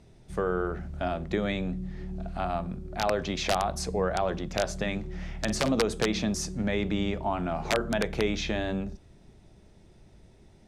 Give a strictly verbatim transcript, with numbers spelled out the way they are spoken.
for um, doing um, allergy shots or allergy testing. And some of those patients may be on a heart medication.